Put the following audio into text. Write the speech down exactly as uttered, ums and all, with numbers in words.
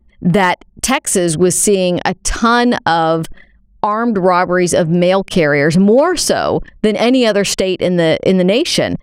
that Texas was seeing a ton of armed robberies of mail carriers, more so than any other state in the in the nation.